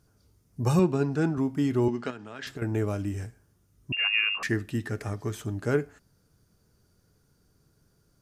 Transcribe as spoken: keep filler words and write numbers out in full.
भवबंधन रूपी रोग का नाश करने वाली है। शिव की कथा को सुनकर